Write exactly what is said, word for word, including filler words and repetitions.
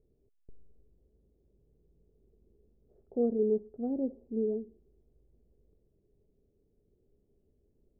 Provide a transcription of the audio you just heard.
скорый москва россия